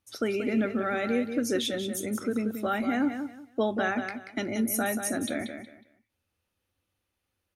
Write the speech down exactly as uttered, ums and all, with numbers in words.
played in a variety of positions including fly half, fullback, and inside center.